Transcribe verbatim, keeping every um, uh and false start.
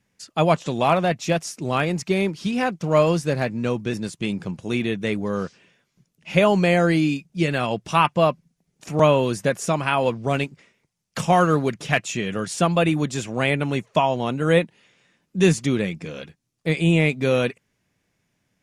I watched a lot of that Jets-Lions game. He had throws that had no business being completed. They were Hail Mary, you know, pop-up throws that somehow a running Carter would catch it or somebody would just randomly fall under it. This dude ain't good. He ain't good.